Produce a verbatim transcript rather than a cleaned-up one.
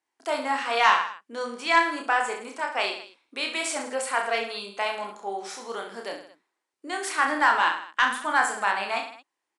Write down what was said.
फोथायनो हाया नोंदि आंनि बाजेटनि थाखाय बे बेसेन गोसाद्रायनि डायमन्डखौ सुबुरुन होदों। नों सानो नामा आं सनाजों बानायनाय?